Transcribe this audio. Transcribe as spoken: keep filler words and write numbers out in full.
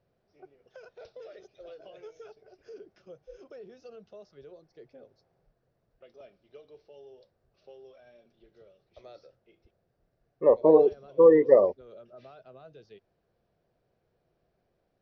Wait, who's on imposter? We don't want to get killed. Right, Glenn, you gotta go follow follow um your girl. Amanda. eighteen. No, follow, follow your girl. No, Am Am Amanda's eight.